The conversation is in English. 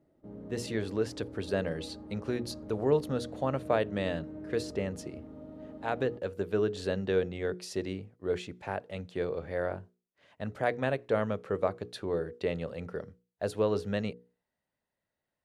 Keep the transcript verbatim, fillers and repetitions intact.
This year's list of presenters includes the world's most quantified man, Chris Dancy, abbot of the Village Zendo in New York City, Roshi Pat Enkyo O'Hara, and pragmatic Dharma provocateur Daniel Ingram, as well as many